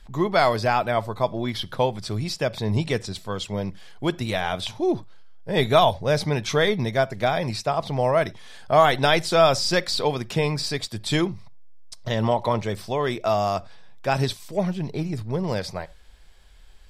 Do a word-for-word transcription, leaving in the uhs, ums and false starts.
Grubauer's out now for a couple weeks with COVID, so he steps in. He gets his first win with the Avs. Whew. There you go. Last-minute trade, and they got the guy, and he stops him already. All right, Knights uh, six over the Kings, six to two. And Marc-Andre Fleury uh, got his four hundred eightieth win last night.